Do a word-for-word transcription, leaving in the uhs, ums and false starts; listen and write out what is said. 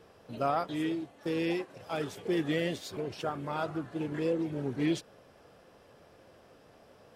dá e ter a experiência, o chamado primeiro mundo.